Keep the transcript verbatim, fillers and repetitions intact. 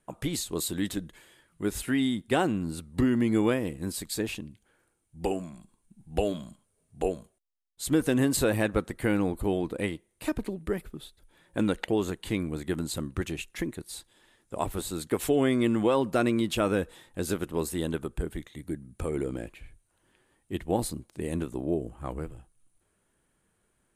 Our peace was saluted with three guns booming away in succession. Boom, boom, boom. Smith and Hintsa had what the colonel called a capital breakfast, and the Xhosa king was given some British trinkets, the officers guffawing and well-dunning each other as if it was the end of a perfectly good polo match. It wasn't the end of the war, however.